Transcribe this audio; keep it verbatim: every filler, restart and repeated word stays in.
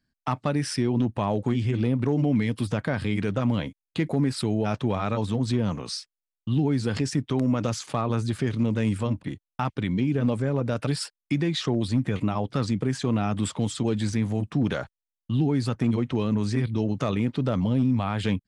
Apareceu no palco e relembrou momentos da carreira da mãe, que começou a atuar aos onze anos. Luísa recitou uma das falas de Fernanda em Vamp, a primeira novela da atriz, e deixou os internautas impressionados com sua desenvoltura. Luísa tem oito anos e herdou o talento da mãe em imagem,